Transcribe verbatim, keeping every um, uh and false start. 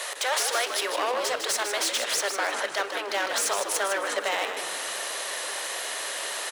Just like you, always up to some mischief, said Martha, dumping down a salt cellar with a bag.